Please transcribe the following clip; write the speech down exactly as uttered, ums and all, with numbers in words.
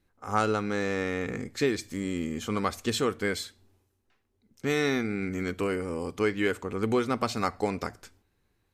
Αλλά με, ξέρεις, τις ονομαστικές εορτές δεν είναι το, το ίδιο εύκολο. Δεν μπορείς να πας ένα contact